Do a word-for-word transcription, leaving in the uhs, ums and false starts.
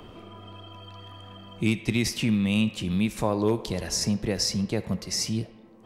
E tristemente me falou que era sempre assim que acontecia.